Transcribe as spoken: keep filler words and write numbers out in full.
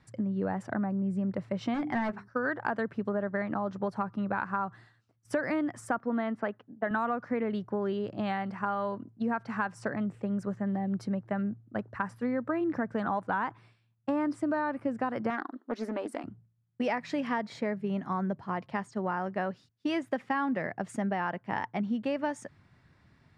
in the U S are magnesium deficient. And I've heard other people that are very knowledgeable talking about how certain supplements, like they're not all created equally, and how you have to have certain things within them to make them like pass through your brain correctly and all of that. And Cymbiotica's got it down, which is amazing. We actually had Shervin on the podcast a while ago. He is the founder of Cymbiotica, and he gave us